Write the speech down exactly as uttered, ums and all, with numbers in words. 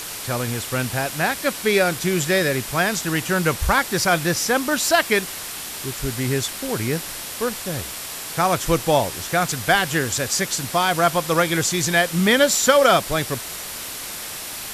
telling his friend Pat McAfee on Tuesday that he plans to return to practice on December second, which would be his fortieth birthday. College football, Wisconsin Badgers at six and five wrap up the regular season at Minnesota, playing for